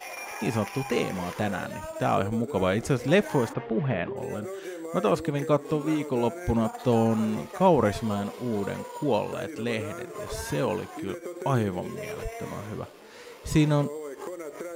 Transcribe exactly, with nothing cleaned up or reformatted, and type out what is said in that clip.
niin sanottua teemaa tänään, niin tää on ihan mukavaa. Itse asiassa leffoista puheen ollen. Mä taas kävin kattoo viikonloppuna ton Kaurismäen uuden Kuolleet lehdet, ja se oli kyllä aivan mielettömän hyvä. Siinä on